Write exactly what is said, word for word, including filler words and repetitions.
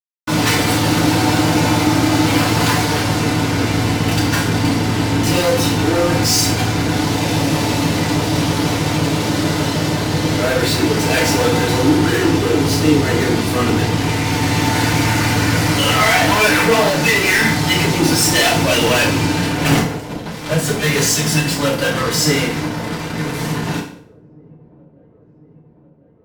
Driver seat looks excellent. There's a little bit of steam right here in front of me. Alright, I'm going to crawl up in here. You can use a staff, by the way. That's the biggest six inch lift I've ever seen.